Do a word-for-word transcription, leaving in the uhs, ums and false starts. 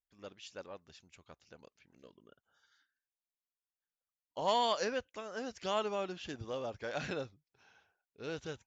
yıllar bir şeyler vardı da şimdi çok hatırlayamadım filmin ne olduğunu. Aa evet lan, evet galiba öyle bir şeydi lan Berkay. Aynen. Evet evet.